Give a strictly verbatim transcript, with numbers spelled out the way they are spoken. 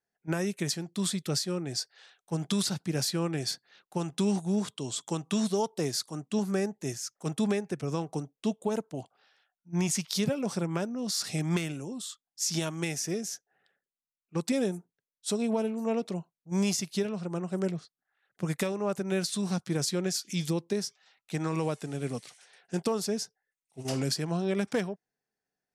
Nadie creció en tus situaciones, con tus aspiraciones, con tus gustos, con tus dotes, con tus mentes, con tu mente, perdón, con tu cuerpo. Ni siquiera los hermanos gemelos, siameses, lo tienen. Son igual el uno al otro. Ni siquiera los hermanos gemelos. Porque cada uno va a tener sus aspiraciones y dotes que no lo va a tener el otro. Entonces, como lo decíamos en el espejo,